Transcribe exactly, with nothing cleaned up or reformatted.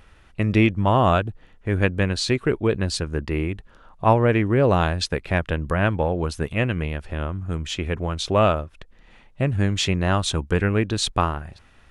Indeed, Maud, who had been a secret witness of the deed, already realized that Captain Bramble was the enemy of him whom she had once loved, and whom she now so bitterly despised.